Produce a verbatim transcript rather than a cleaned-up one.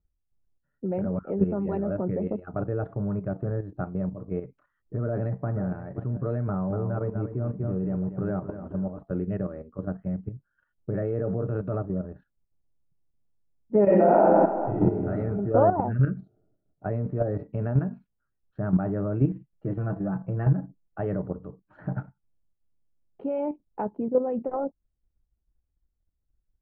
¿Ves? Pero bueno, Esos sí, son sí, la buenos verdad es que bien. consejos. Y aparte las comunicaciones están bien, porque es verdad que en España es un problema o una bendición, yo diría un problema, porque nos hemos gastado el dinero en cosas que, en fin, pero hay aeropuertos en todas las ciudades. ¿De verdad? Sí, sí, hay en ¿En ciudades todas? enanas, hay en ciudades enanas, o sea, en Valladolid, que es una ciudad enana, hay aeropuerto. ¿Qué? Aquí solo hay dos.